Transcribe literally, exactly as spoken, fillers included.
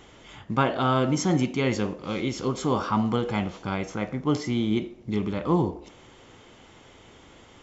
but uh Nissan G T R is a uh is also a humble kind of car it's like people see it they'll be like oh